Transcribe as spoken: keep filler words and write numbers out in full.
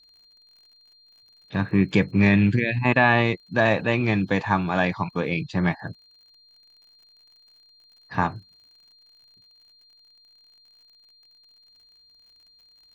ก็คือเก็บเงินเพื่อให้ได้ได้ได้เงินไปทำอะไรของตัวเองใช่ไหมครับครับ